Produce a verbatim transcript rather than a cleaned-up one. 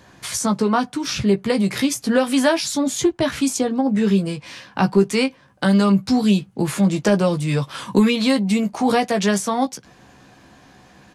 Saint Thomas touche les plaies du Christ, leurs visages sont superficiellement burinés. À côté, un homme pourri au fond du tas d'ordures. Au milieu d'une courette adjacente,